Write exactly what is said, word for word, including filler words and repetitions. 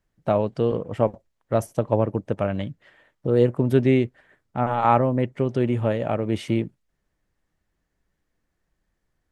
তাও তো সব রাস্তা কভার করতে পারে নাই। তো এরকম যদি আহ, আরো মেট্রো তৈরি হয়, আরো বেশি